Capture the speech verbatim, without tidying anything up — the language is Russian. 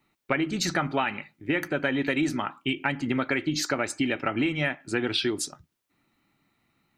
В политическом плане век тоталитаризма и антидемократического стиля правления завершился.